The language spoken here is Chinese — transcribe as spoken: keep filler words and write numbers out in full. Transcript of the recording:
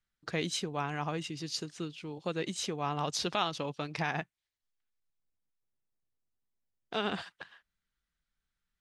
可以一起玩，然后一起去吃自助，或者一起玩，然后吃饭的时候分开。嗯